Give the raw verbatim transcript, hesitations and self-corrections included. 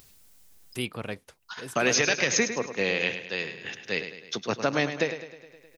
Sí, correcto. Es Pareciera que sí, porque este, este, supuestamente